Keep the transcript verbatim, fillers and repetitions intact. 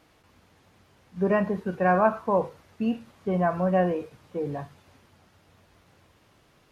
Durante su trabajo, Pip se enamora de Stella.